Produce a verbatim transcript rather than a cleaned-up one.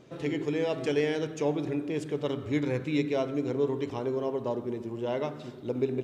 ठेके खुले हैं, आप चले आए तो चौबीस घंटे इसके तरफ भीड़ रहती है कि आदमी घर में रोटी खाने को ना पर दारू पीने जरूर जाएगा। लंबी लंबी